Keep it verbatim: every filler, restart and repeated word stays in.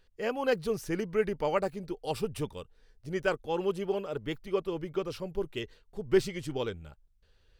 এমন একজন সেলিব্রিটি পাওয়াটা কিন্তু অসহ্যকর, যিনি তাঁর কর্মজীবন আর ব্যক্তিগত অভিজ্ঞতা সম্পর্কে খুব বেশি কিছু বলেন না।